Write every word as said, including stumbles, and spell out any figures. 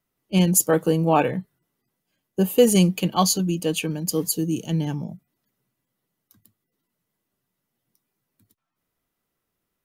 and sparkling water. The fizzing can also be detrimental to the enamel.